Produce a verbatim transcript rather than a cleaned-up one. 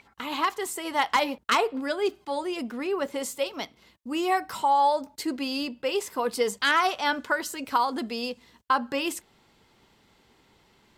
I have to say that I, I really fully agree with his statement. We are called to be base coaches. I am personally called to be a base